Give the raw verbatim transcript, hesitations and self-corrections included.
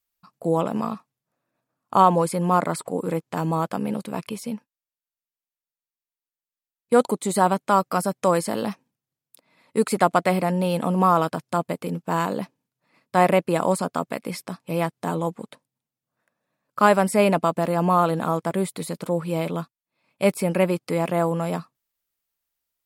kuolemaa. Aamuisin marraskuu yrittää maata minut väkisin. Jotkut sysäävät taakkaansa toiselle. Yksi tapa tehdä niin on maalata tapetin päälle, tai repiä osa tapetista ja jättää loput. Kaivan seinäpaperia maalin alta rystyset ruhjeilla, etsin revittyjä reunoja.